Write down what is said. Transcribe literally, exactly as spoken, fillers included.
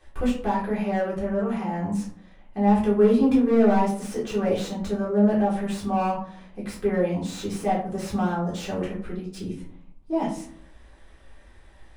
pushed back her hair with her little hands, and after waiting to realize the situation to the limit of her small experience, she said with a smile that showed her pretty teeth, "Yes."